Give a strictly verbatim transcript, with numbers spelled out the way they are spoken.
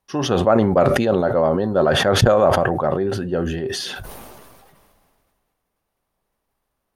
Els recursos es van invertir en l'acabament de la xarxa de ferrocarrils lleugers.